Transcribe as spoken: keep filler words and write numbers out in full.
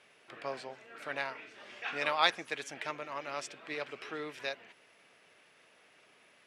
proposal for now. You know, I think that it's incumbent on us to be able to prove that